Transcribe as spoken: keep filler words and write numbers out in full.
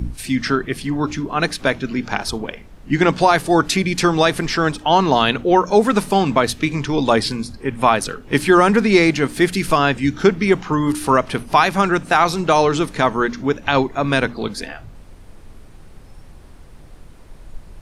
future if you were to unexpectedly pass away. You can apply for T D Term Life Insurance online or over the phone by speaking to a licensed advisor. If you're under the age of fifty-five, you could be approved for up to five hundred thousand dollars of coverage without a medical exam.